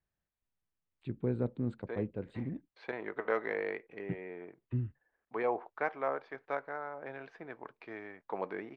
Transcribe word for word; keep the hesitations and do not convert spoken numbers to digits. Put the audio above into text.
Si puedes darte una Sí, escapadita al cine. sí, yo creo que eh, voy a buscarla a ver si está acá en el cine, porque como te dije,